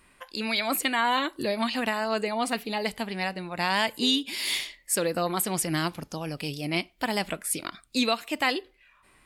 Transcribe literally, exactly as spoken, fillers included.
y muy emocionada. Lo hemos logrado, llegamos al final de esta primera temporada y sobre todo más emocionada por todo lo que viene para la próxima. ¿Y vos qué tal?